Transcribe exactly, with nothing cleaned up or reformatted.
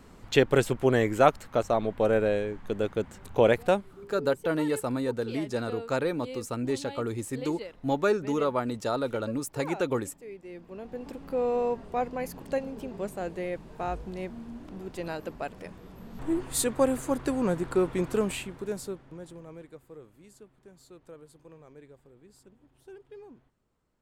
Ce presupune exact, ca să am o părere cât de cât corectă? ದಟ್ಟಣೆಯ ಸಮಯದಲ್ಲಿ ಜನರು ಕರೆ ಮತ್ತು ಸಂದೇಶ ಕಳುಹಿಸಿದ್ದು ಮೊಬೈಲ್ ದೂರವಾಣಿ ಜಾಲಗಳನ್ನು ಸ್ಥಗಿತಗೊಳಿಸಿ Se pare foarte bun, adică intrăm și putem să mergem în America fără viză, putem să traversăm până în America fără viză, să ne plimbăm.